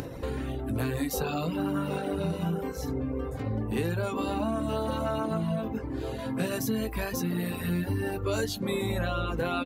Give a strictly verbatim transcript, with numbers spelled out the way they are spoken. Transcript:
एहसास ये रवाब ऐसे कैसे पश्मीना